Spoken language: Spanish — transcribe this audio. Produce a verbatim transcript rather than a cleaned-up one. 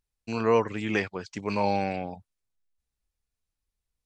un olor horrible después, tipo no,